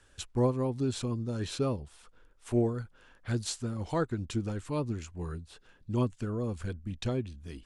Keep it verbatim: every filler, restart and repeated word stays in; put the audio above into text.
brought all this on thyself, for, hadst thou hearkened to thy father's words, naught thereof had betided thee.